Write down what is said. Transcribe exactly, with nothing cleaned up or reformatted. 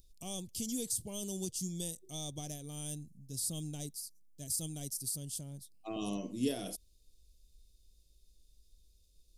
Um, can you expound on what you meant uh, by that line? The some nights that some nights the sun shines. Um, yeah.